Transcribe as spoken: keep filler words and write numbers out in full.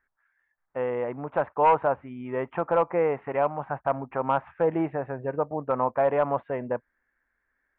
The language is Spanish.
Eh, hay muchas cosas y de hecho creo que seríamos hasta mucho más felices en cierto punto, no caeríamos en